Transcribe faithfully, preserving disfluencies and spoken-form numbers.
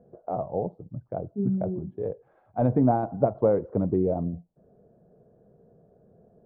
uh, awesome. This guy's, mm-hmm. this guy's legit. And I think that that's where it's going to be. Um,